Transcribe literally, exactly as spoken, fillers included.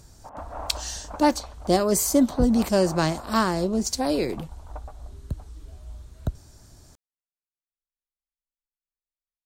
But that was simply because my eye was tired.